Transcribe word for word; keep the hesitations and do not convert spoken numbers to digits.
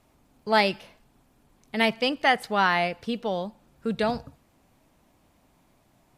Like, and I think that's why people who don't